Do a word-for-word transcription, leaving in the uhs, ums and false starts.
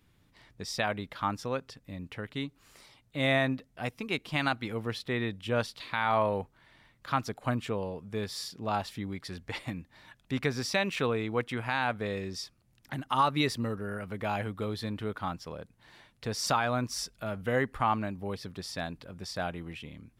the Saudi consulate in Turkey. And I think it cannot be overstated just how consequential this last few weeks has been. Because essentially what you have is an obvious murder of a guy who goes into a consulate to silence a very prominent voice of dissent of the Saudi regime.